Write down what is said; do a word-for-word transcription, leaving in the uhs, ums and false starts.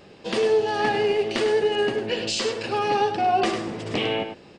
You like it in Chicago.